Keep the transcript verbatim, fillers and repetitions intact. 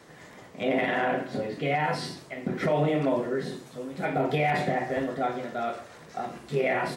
And so it's gas and petroleum motors. So when we talk about gas back then, we're talking about um, gas